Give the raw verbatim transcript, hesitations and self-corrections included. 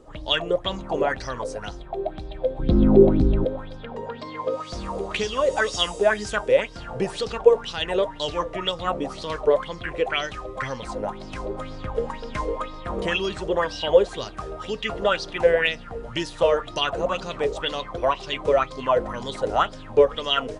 অন্যতম কুমাৰ ধৰ্মসেনা খেলুৱৈ আৰু আম্পায়াৰ হিচাপে বিশ্বকাপৰ ফাইনেলত অৱতীৰ্ণ হোৱা বিশ্বৰ প্ৰথম ক্ৰিকেটাৰ ধৰ্মসেনা খেলুৱৈ জীৱনৰ সময়ছোৱাত সুতীক্ষ্ণ স্পিনাৰেৰে বিশ্বৰ বাঘা বাঘা বেটছমেনক ধৰাশায়ী কৰা কুমাৰ ধৰ্মসেনা বৰ্তমান